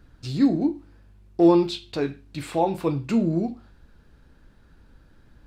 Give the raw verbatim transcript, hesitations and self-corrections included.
you und die Form von du